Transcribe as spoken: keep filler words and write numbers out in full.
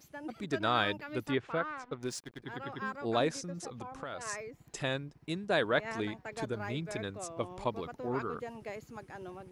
be denied that the effects of this license of the press tend indirectly to the maintenance of public order.